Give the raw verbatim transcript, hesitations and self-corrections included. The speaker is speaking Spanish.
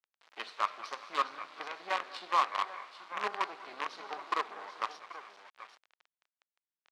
Esta acusación quedaría archivada luego de que no se comprobó otra